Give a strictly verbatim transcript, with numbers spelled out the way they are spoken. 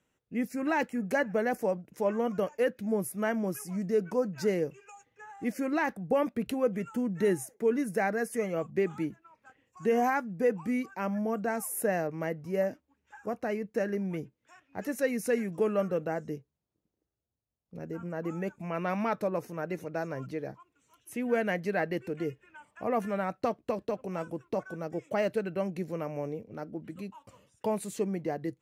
If you like, you get belle for for London eight months, nine months, you dey go jail. If you like, born pikin will be two days. Police they arrest you and your baby. They have baby and mother cell, my dear. What are you telling me? I just say you say you go London that day. Now they, now they make man and mat all of una day for that Nigeria. See where Nigeria day today. All of una talk, talk, talk, una go talk, una go quiet. They don't give una money. Una go begin on social media. They